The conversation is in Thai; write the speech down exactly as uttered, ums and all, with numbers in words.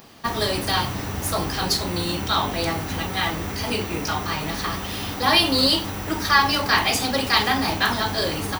เลยจะส่งคำชมนี้ต่อไปยังพนักงานท่านอื่นๆต่อไปนะคะแล้วอย่างนี้ลูกค้ามีโอกาสได้ใช้บริการด้านไหนบ้างแล้วเอ่ย